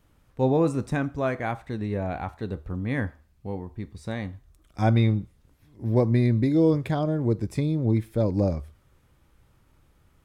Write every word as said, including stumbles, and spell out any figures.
Well, what was the temp like after the uh, after the premiere? What were people saying? I mean, what me and Beagle encountered with the team, we felt love.